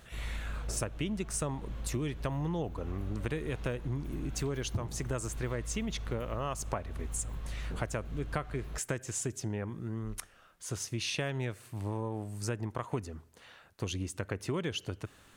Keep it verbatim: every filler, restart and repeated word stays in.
С аппендиксом теорий там много. Это теория, что там всегда застревает семечко, она оспаривается. Хотя, как и, кстати, с этими, со свещами в, в заднем проходе. Тоже есть такая теория, что это